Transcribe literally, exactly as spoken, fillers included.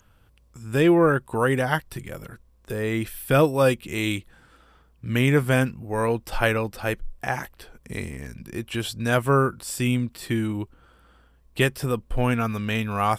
they were a great act together. They felt like a main event world title type act, and it just never seemed to get to the point on the main Raw